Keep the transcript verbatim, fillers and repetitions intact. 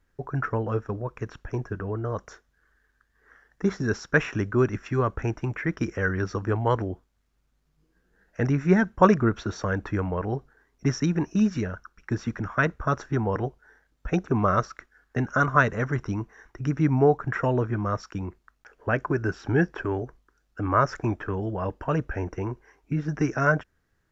or control over what gets painted or not. This is especially good if you are painting tricky areas of your model. And if you have polygroups assigned to your model, it is even easier because you can hide parts of your model, paint your mask, then unhide everything to give you more control of your masking. Like with the Smooth tool, the masking tool while poly painting uses the R